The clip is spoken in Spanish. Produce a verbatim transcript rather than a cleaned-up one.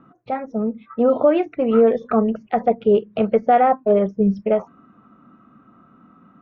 Jansson dibujó y escribió los cómics hasta que empezara a perder su inspiración.